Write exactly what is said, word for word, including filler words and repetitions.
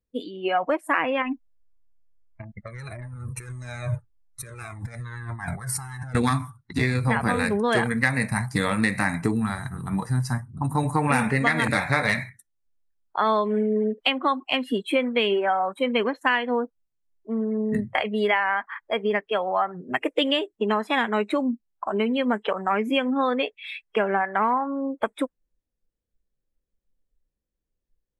Thị ờ, website ấy anh. À, thì có nghĩa là em chuyên ờ, chuyên làm trên ờ, mảng website thôi đúng không? Chứ không Dạ phải vâng, là đúng rồi chung ạ. đến các nền tảng, chỉ có nền tảng chung là là mỗi website. Không không không Ừ, làm trên các vâng ạ. nền tảng khác ấy. Ờm, em không, em chỉ chuyên về ờ, chuyên về website thôi. Ừ. Ừm, tại vì là tại vì là kiểu ờm, marketing ấy thì nó sẽ là nói chung, còn nếu như mà kiểu nói riêng hơn ấy, kiểu là nó tập trung